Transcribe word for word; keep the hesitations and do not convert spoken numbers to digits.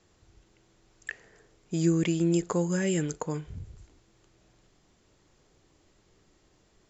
юрий николаенко